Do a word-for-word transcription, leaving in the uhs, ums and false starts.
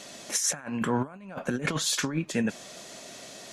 Sand running up the little street in the